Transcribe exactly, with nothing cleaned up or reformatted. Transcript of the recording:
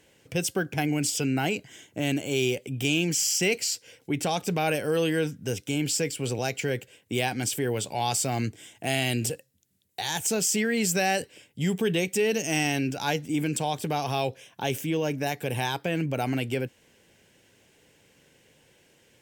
Pittsburgh Penguins tonight in a game six. We talked about it earlier. The game six was electric. The atmosphere was awesome. And that's a series that you predicted. And I even talked about how I feel like that could happen, but I'm going to give it